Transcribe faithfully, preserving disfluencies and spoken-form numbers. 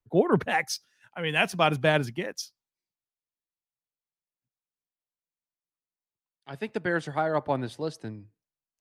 quarterbacks, I mean, that's about as bad as it gets. I think the Bears are higher up on this list than